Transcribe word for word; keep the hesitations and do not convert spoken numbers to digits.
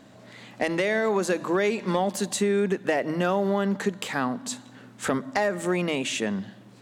And there was a great multitude that no one could count, from every nation